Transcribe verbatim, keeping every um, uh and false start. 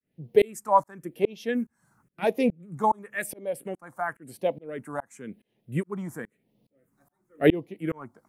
based authentication, I think going to S M S multi-factor is a step in the right direction. Do you, what do you think? Are you okay? You don't like that?